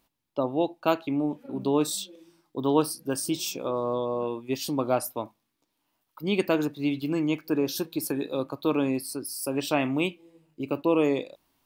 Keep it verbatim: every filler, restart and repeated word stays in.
того, как ему удалось, удалось достичь э, вершин богатства. В книге также приведены некоторые ошибки, которые совершаем мы, и которые